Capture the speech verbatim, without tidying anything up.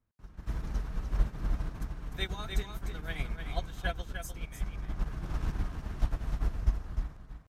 They walked in from the rain, all disheveled and steaming.